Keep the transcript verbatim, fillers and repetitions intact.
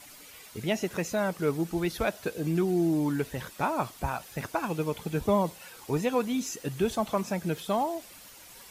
Eh bien, c'est très simple. Vous pouvez soit nous le faire part, pas faire part de votre demande au zéro dix deux cent trente-cinq neuf cents,